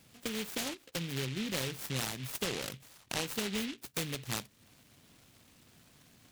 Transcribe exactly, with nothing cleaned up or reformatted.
for yourself in the Alito Slime store, also linked in the top